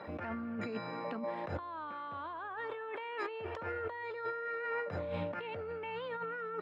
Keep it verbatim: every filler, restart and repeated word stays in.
തം കിട്ടും ആരുടെ വിതുമ്പലും എന്നെയും